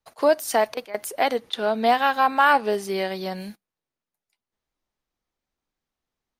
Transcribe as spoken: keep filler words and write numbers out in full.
kurzzeitig als Editor mehrerer Marvel-Serien.